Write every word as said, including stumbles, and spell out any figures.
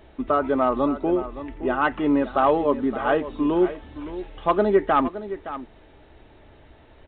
जनता जनार्दन को यहाँ के नेताओं और विधायक लोग ठगने के काम